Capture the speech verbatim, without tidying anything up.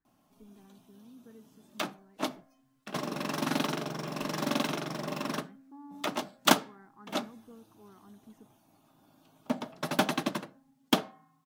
thing that I'm doing, but it's just more like on my phone or on a notebook or on a piece of